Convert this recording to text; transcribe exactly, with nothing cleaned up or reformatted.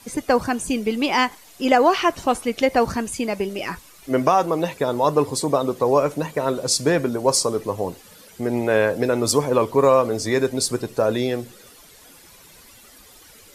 ستة وخمسين بالمئة إلى واحد فاصلة ثلاثة وخمسين بالمئة. من بعد ما بنحكي عن معدل الخصوبة عند الطوائف نحكي عن الأسباب اللي وصلت لهون، من من النزوح إلى القرى، من زيادة نسبة التعليم،